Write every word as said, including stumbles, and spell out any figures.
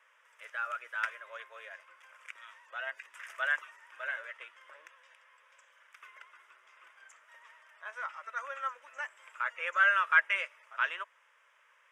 එදා වගේ දාගෙන කොයි කොයි හරි. බලන්න බලන්න බලන්න වැටේ. ඇස අතට අහුවෙන්න නම් මුකුත් නැහැ. කටේ බලනවා කටේ. කලිනු